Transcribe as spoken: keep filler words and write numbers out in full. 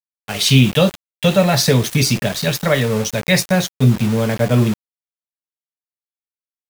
Així i tot, totes les seus físiques i els treballadors d'aquestes continuen a Catalunya.